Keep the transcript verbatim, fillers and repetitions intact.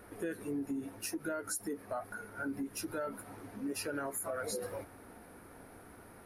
Located in the Chugach State Park and the Chugach National Forest.